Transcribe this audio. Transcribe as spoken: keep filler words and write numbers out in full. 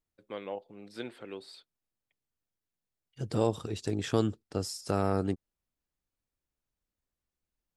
hat man auch einen Sinnverlust. Ja doch, ich denke schon, dass da eine